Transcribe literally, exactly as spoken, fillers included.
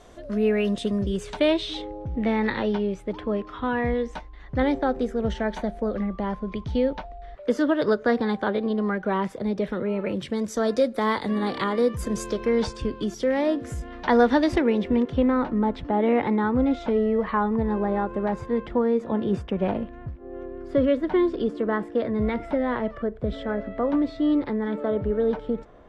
rearranging these fish. Then I used the toy cars. Then I thought these little sharks that float in her bath would be cute. This is what it looked like, and I thought it needed more grass and a different rearrangement, so I did that, and then I added some stickers to Easter eggs. I love how this arrangement came out much better, and now I'm going to show you how I'm going to lay out the rest of the toys on Easter Day. So here's the finished Easter basket, and then next to that I put the shark bubble machine, and then I thought it'd be really cute